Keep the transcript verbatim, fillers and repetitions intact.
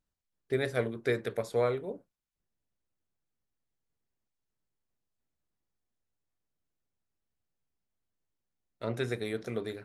¿Tienes algo, te, te pasó algo? Antes de que yo te lo diga.